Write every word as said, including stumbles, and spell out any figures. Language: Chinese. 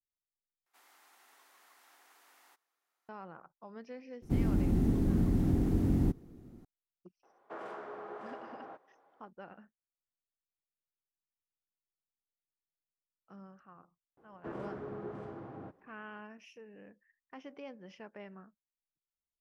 到了，我们真是心有灵犀啊！好的，嗯，好，那我来问，它是它是电子设备吗？